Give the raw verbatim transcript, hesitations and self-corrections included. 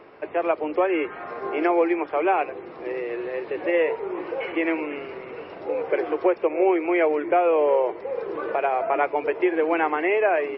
La charla puntual y, y no volvimos a hablar. El, el T C tiene un, un presupuesto muy, muy abultado para, para competir de buena manera y